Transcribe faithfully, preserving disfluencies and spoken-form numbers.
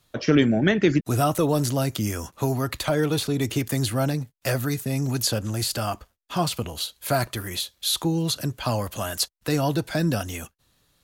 acelui moment. Without the ones like you, who work tirelessly to keep things running, everything would suddenly stop. Hospitals, factories, schools, and power plants, they all depend on you.